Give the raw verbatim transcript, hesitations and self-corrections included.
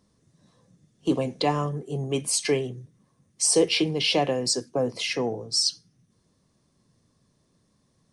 He went down in mid-stream, searching the shadows of both shores.